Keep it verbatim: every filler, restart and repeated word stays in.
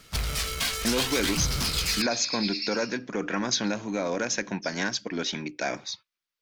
En los juegos, las conductoras del programa son las jugadoras acompañadas por los invitados.